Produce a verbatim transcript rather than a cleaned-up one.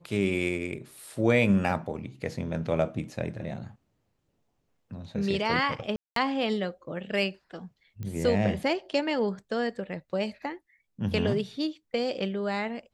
que fue en Nápoli que se inventó la pizza italiana. No sé si estoy Mira, correcto. estás en lo correcto. Súper. Bien. ¿Sabes qué me gustó de tu respuesta? Que lo Ujú. dijiste, el lugar